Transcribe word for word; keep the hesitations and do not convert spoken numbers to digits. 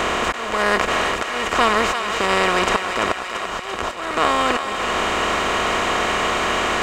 where this conversation we talk about hormone